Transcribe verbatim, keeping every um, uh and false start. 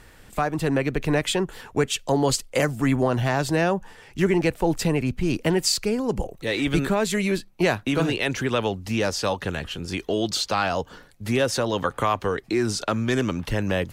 five and ten megabit connection, which almost everyone has now, you're going to get full ten eighty p, and it's scalable. Yeah, even because you're using yeah, even the entry level D S L connections, the old style D S L over copper is a minimum ten meg